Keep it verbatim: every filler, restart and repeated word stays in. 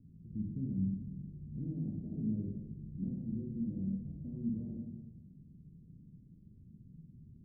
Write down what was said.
and so on. And then on a side note, I'm actually working on a, a sound graph